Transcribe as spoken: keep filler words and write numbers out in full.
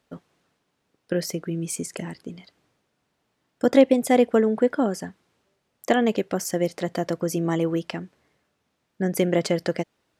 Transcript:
proseguì missis Gardiner. Potrei pensare qualunque cosa, tranne che possa aver trattato così male Wickham. Non sembra certo cattivo.